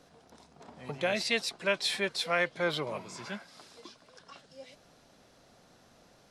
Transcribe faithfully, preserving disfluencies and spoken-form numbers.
Und da ist jetzt Platz für zwei Personen. Aber sicher?